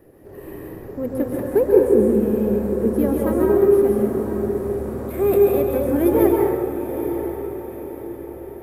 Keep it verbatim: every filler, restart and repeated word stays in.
もうちょっとかっこいいですね。無事収まりましたね。はい、えっとそれじゃあ